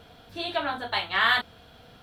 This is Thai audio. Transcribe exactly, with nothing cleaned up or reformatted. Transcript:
ที่กำลังจะแต่งงาน